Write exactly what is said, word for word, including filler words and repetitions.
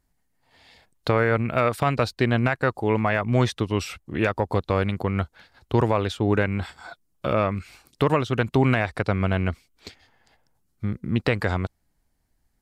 Toi on ö, fantastinen näkökulma ja muistutus ja koko toi niin kun turvallisuuden, ö, turvallisuuden tunne ehkä tämmöinen, m- mitenköhän mä